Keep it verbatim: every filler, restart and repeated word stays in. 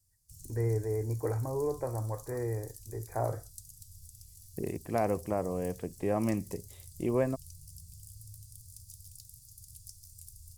de, de Nicolás Maduro tras la muerte de, de Chávez. Sí, claro, claro, efectivamente. Y bueno,